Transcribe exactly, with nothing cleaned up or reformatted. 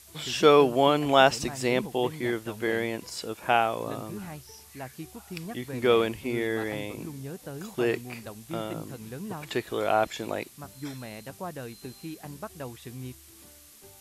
show one last example here of the variants of how um, you can go in here and click um, a particular option like